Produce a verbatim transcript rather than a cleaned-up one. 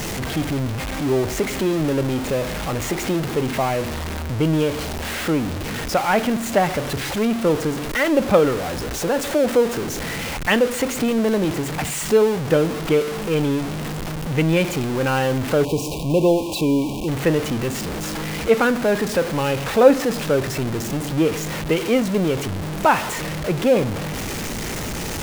and keeping your sixteen millimeter on a sixteen to thirty-five vignette free. So I can stack up to three filters and a polarizer. So that's four filters. And at sixteen millimeters, I still don't get any vignetting when I am focused middle to infinity distance. If I'm focused at my closest focusing distance, yes, there is vignetting. But again,